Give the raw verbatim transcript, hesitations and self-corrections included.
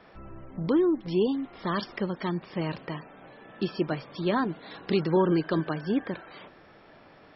Был день царского концерта, и Себастьян, придворный композитор,